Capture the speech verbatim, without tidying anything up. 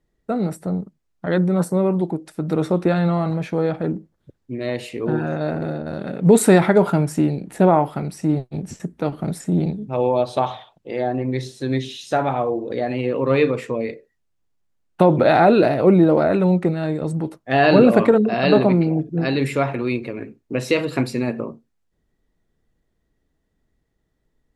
استنى استنى، الحاجات دي اصلا برضو كنت في الدراسات يعني نوعا ما شوية حلو. ماشي قول. آه بص، هي حاجة وخمسين، سبعة وخمسين، ستة وخمسين. هو صح يعني، مش مش سبعة و... يعني قريبة شوية. طب أقل، قول لي لو أقل ممكن أظبطها. أقل ولا فاكر اه، إن أقل بك... الرقم؟ أقل بشوية حلوين كمان، بس هي في الخمسينات اه.